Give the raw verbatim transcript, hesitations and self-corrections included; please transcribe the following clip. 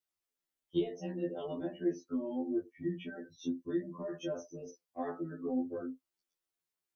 He attended elementary school with future Supreme Court Justice Arthur Goldberg.